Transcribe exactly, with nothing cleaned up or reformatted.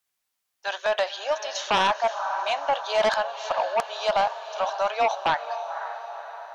Der wurde hieltyd faker minderjierrigen feroardiele troch de rjochtbank.